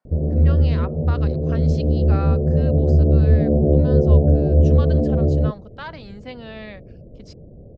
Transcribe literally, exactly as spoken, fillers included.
분명히 아빠가 이 관식이가 그 모습을 보면서 그 주마등처럼 지나온 그 딸의 인생을 이렇게 지